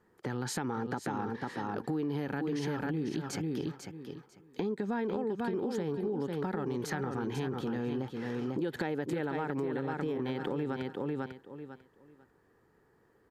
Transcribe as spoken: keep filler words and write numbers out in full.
Tällä samaan tapaan, tapaan kuin herra Ducharny itsekin. itsekin. Enkö vain ollutkin usein kuullut paronin sanovan henkilöille, jotka eivät vielä varmuudella tienneet, olivat, olivat